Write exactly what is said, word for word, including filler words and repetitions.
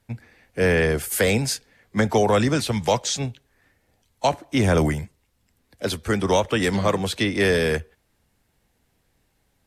øh, fans, men går du alligevel som voksen op i Halloween? Altså pynter du op derhjemme, har du måske... Øh,